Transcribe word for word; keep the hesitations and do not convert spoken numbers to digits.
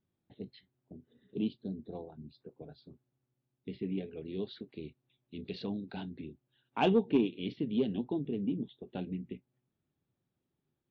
fecha, cuando Cristo entró a nuestro corazón. Ese día glorioso que empezó un cambio, algo que ese día no comprendimos totalmente.